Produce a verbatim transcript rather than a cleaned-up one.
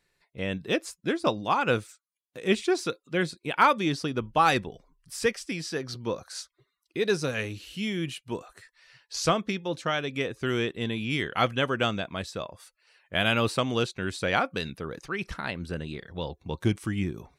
And it's there's a lot of it's just there's obviously the Bible, sixty-six books. It is a huge book. Some people try to get through it in a year. I've never done that myself. And I know some listeners say, I've been through it three times in a year. Well, well, good for you.